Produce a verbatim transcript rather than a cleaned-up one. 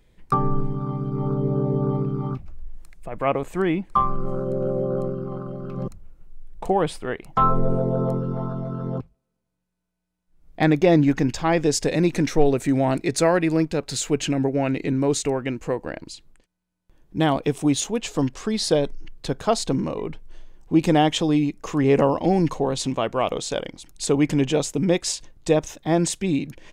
Vibrato three, chorus three. And again, you can tie this to any control if you want. It's already linked up to switch number one in most organ programs. Now, if we switch from preset to custom mode, we can actually create our own chorus and vibrato settings. So we can adjust the mix, depth, and speed